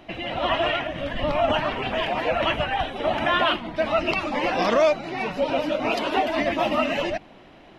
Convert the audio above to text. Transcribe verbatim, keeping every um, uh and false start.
Arok.